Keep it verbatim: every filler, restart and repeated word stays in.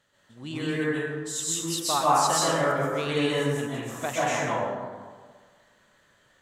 weird, sweet spot center of creative and professional